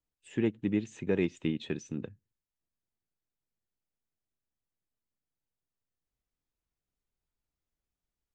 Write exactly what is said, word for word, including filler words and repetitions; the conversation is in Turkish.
Sürekli bir sigara isteği içerisinde.